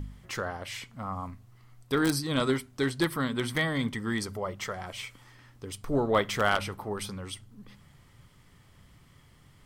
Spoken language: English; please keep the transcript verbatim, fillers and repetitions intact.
trash. Um, there is, you know, there's there's different, there's varying degrees of white trash. There's poor white trash, of course, and there's